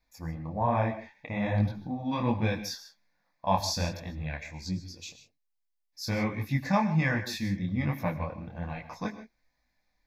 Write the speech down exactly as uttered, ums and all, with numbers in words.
three in the y, and a little bit offset in the actual z position. So if you come here to the Unify button and I click